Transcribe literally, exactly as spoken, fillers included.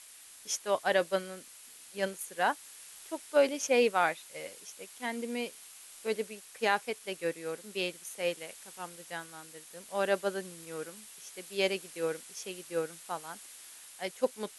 İşte o arabanın yanı sıra çok böyle şey var. E, işte kendimi böyle bir kıyafetle görüyorum. Bir elbiseyle kafamda canlandırdığım. O arabadan iniyorum. İşte bir yere gidiyorum, işe gidiyorum falan. Ay, çok mutlu